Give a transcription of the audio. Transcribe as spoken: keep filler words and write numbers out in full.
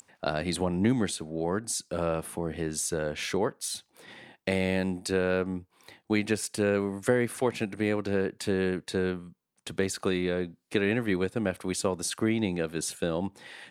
Uh, he's won numerous awards uh, for his uh, shorts, and um, we just uh, were very fortunate to be able to to to to basically uh, get an interview with him after we saw the screening of his film